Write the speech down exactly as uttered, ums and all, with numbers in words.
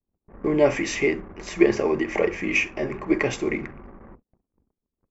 tuna fish head, sweet and sour deep fried fish, and kuih kasturi.